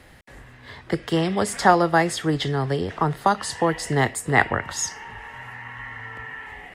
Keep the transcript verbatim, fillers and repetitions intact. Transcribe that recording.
The game was televised regionally on Fox Sports Net's networks.